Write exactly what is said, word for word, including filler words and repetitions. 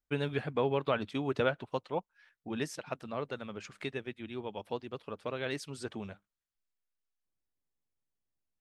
برنامج بحبه قوي برضه على اليوتيوب وتابعته فتره، ولسه لحد النهارده لما بشوف كده فيديو ليه وببقى فاضي بدخل اتفرج عليه، اسمه الزتونه.